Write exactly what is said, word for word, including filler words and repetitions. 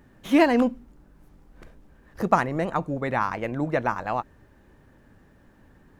เฮียอะไรมึงคือป่านนี้แม่งเอากูไปด่ายันลูกยันหลานแล้วอะ